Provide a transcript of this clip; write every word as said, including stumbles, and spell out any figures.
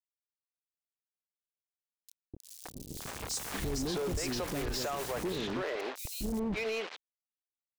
So to make something that sounds like a string, you need